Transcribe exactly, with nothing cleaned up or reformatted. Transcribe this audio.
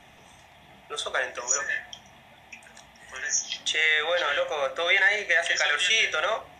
No sos calentón, bro. Che, bueno, loco, ¿todo bien ahí? Que hace calorcito, ¿no?